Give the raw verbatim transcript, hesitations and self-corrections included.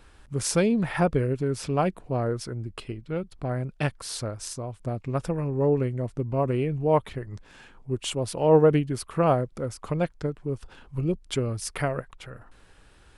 The same habit is likewise indicated by an excess of that lateral rolling of the body in walking, which was already described as connected with voluptuous character.